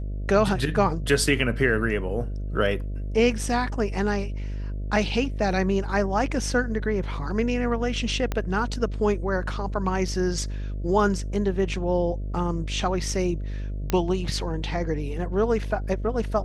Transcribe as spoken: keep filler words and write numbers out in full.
Go ahead. Just, go on. Just so you can appear agreeable, right? Exactly. And I I hate that. I mean, I like a certain degree of harmony in a relationship, but not to the point where it compromises one's individual, um, shall we say, beliefs or integrity. And it really, fe- it really felt